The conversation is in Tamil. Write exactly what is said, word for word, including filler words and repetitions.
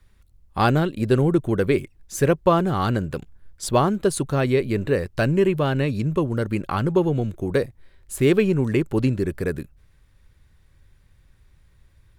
ஆனால் இதனோடு கூடவே சிறப்பான ஆனந்தம் ஸ்வாந்த சுகாய என்ற தன்னிறைவான இன்ப உணர்வின் அனுபவமும் கூட சேவையினுள்ளே பொதிந்திருக்கிறது.